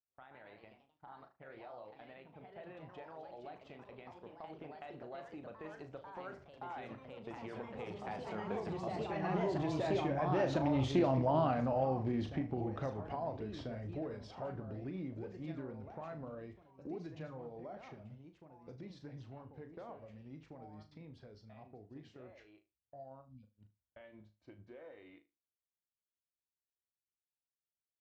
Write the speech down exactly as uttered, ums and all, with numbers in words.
primary against Tom Perriello, and then a competitive general election against Republican Ed Gillespie, but this is the first time this year that Page has served as a Republican. I will just ask you this. I mean, you see online all of these people who cover politics saying, boy, it's hard to believe that either in the primary or the general election that these things weren't picked up. I mean, each one of these teams has an Oppo research arm. And today,